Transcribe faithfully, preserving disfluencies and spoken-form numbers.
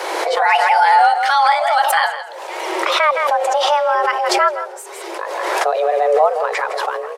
Right, hello, Colin, what's up? I had wanted to hear more about your travels. I thought you would have been bored of my travels by now.